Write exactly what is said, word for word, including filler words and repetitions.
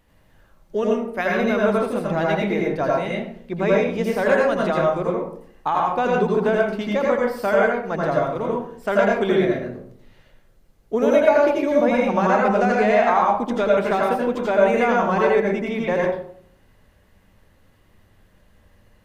उन family members को समझाने के लिए चाहते हैं कि भाई ये सड़क मत जाम करो, आपका दुख दर्द ठीक है बट सड़क मत जाम करो, सड़क खुली रहने दो। उन्होंने कहा कि क्यों भाई, हमारा बंदा गया है, आप कुछ कर, प्रशासन कुछ कर नहीं रहा, हमारे व्यक्ति की डेथ